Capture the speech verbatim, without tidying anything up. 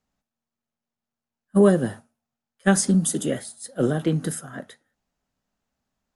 However, Cassim suggests Aladdin to fight.